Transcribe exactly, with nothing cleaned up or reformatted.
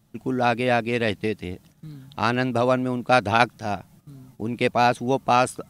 बिल्कुल आगे आगे रहते थे। आनंद भवन में उनका धाक था, उनके पास वो पास